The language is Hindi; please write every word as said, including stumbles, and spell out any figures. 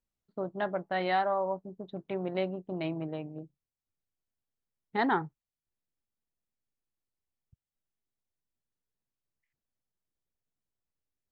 सोचना पड़ता है यार, और ऑफिस से छुट्टी मिलेगी कि नहीं मिलेगी, है ना।